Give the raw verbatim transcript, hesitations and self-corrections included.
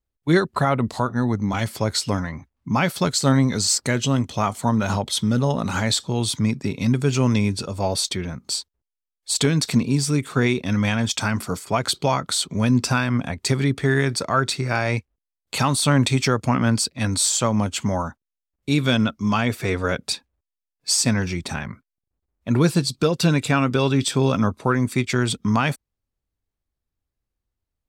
We are proud to partner with MyFlex Learning. MyFlex Learning is a scheduling platform that helps middle and high schools meet the individual needs of all students. Students can easily create and manage time for flex blocks, win time, activity periods, R T I, counselor and teacher appointments, and so much more. Even my favorite, Synergy Time. And with its built-in accountability tool and reporting features, MyFlex